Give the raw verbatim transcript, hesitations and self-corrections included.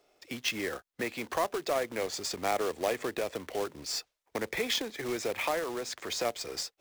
each year, making proper diagnosis a matter of life or death importance. When a patient who is at higher risk for sepsis